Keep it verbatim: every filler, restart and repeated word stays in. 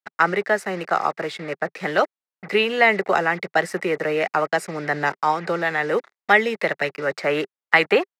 America సైనిక operation నేపథ్యంలో గ్రీన్‌లాండ్‌కు అలాంటి పరిస్థితి ఎదురయ్యే అవకాశం ఉందన్న ఆందోళనలు మళ్లీ తెరపైకి వచ్చాయి. అయితే